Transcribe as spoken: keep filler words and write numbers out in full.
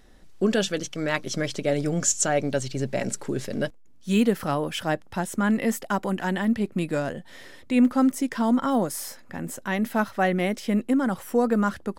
unterschwellig gemerkt, ich möchte gerne Jungs zeigen, dass ich diese Bands cool finde. Jede Frau, schreibt Passmann, ist ab und an ein Pick-me-Girl. Dem kommt sie kaum aus. Ganz einfach, weil Mädchen immer noch vorgemacht bekommen,